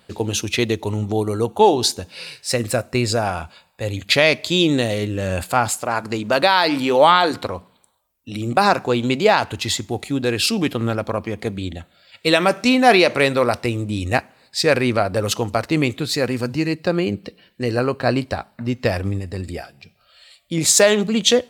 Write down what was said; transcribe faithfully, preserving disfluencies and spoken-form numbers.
come succede con un volo low cost, senza attesa per il check-in, il fast track dei bagagli o altro. L'imbarco è immediato, ci si può chiudere subito nella propria cabina e la mattina, riaprendo la tendina, si arriva dallo scompartimento, si arriva direttamente nella località di termine del viaggio. Il semplice